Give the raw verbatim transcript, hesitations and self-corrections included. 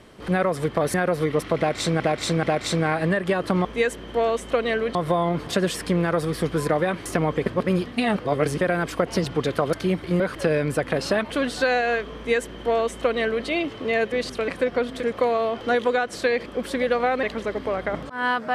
Na rozwój Polski, na rozwój gospodarczy, na, na, na energię atomową. Jest po stronie ludzi. Przede wszystkim na rozwój służby zdrowia, systemu opieki. Nie, zbiera na przykład cięć budżetowych i innych w tym zakresie. Czuć, że jest po stronie ludzi, nie dwie strony tylko, tylko najbogatszych, uprzywilejowanych, każdego Polaka.